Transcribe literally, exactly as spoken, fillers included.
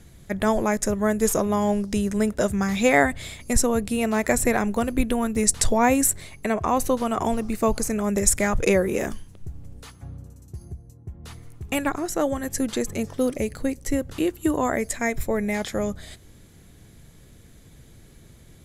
I don't like to run this along the length of my hair. And so again, like I said, I'm going to be doing this twice, and I'm also going to only be focusing on that scalp area. And I also wanted to just include a quick tip. If you are a type for natural,